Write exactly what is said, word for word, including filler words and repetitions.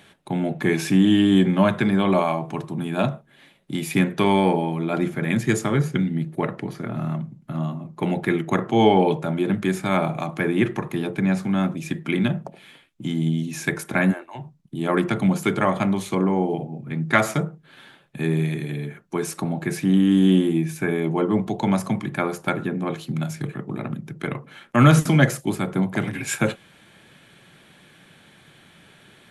como que sí, no he tenido la oportunidad y siento la diferencia, ¿sabes? En mi cuerpo, o sea, ah, como que el cuerpo también empieza a pedir porque ya tenías una disciplina y se extraña, ¿no? Y ahorita como estoy trabajando solo en casa, eh, pues como que sí se vuelve un poco más complicado estar yendo al gimnasio regularmente, pero, pero no es una excusa, tengo que regresar.